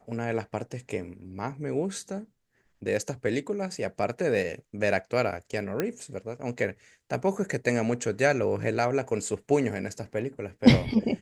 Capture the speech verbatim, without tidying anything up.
una de las partes que más me gusta de estas películas y aparte de ver actuar a Keanu Reeves, ¿verdad? Aunque tampoco es que tenga muchos diálogos, él habla con sus puños en estas películas, pero